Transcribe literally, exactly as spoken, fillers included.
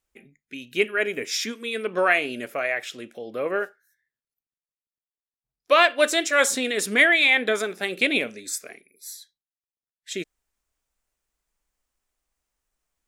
be getting ready to shoot me in the brain if I actually pulled over. But what's interesting is Marianne doesn't think any of these things. She